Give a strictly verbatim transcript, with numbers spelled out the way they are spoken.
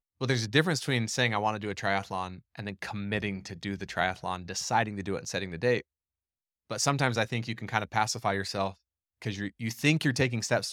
Well, there's a difference between saying I want to do a triathlon and then committing to do the triathlon, deciding to do it and setting the date. But sometimes I think you can kind of pacify yourself because you you think you're taking steps